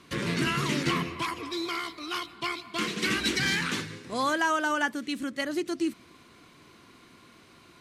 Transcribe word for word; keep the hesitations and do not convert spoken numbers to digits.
Hola, hola, hola, tutti fruteros y tutti...